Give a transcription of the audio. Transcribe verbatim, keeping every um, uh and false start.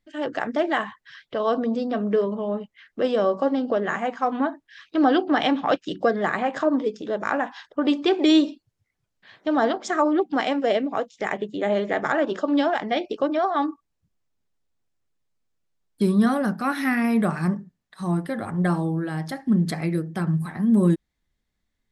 Hay cảm thấy là trời ơi mình đi nhầm đường rồi, bây giờ có nên quay lại hay không á. Nhưng mà lúc mà em hỏi chị quay lại hay không thì chị lại bảo là thôi đi tiếp đi. Nhưng mà lúc sau lúc mà em về em hỏi chị lại thì chị lại lại bảo là chị không nhớ đoạn đấy, chị có nhớ không? Chị nhớ là có hai đoạn. Hồi cái đoạn đầu là chắc mình chạy được tầm khoảng mười